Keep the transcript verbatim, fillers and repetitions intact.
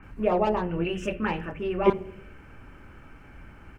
เดี๋ยววันหลังหนูรีเช็คใหม่ค่ะพี่ว่า